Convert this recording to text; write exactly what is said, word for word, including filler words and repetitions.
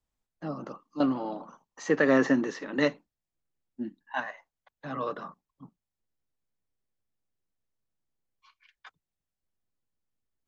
なるほど。あの、世田谷線ですよね。うん。はい。なるほど。